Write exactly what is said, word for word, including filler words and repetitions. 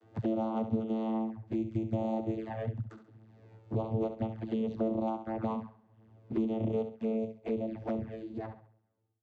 قراءتنا بكتاب العلم وهو تحديث الرقبة من الرق إلى الحرية.